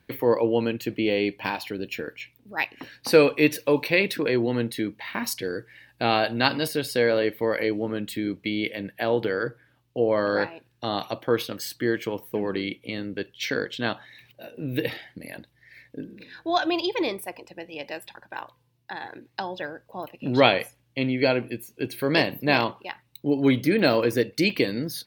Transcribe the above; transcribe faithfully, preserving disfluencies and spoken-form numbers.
for a woman to be a pastor of the church. Right. So it's okay to a woman to pastor, uh, not necessarily for a woman to be an elder or right. uh, a person of spiritual authority in the church. Now, uh, the, man. Well, I mean, even in Second Timothy, it does talk about um, elder qualifications. Right. And you got to, it's, it's for men. It's, now, yeah. what we do know is that deacons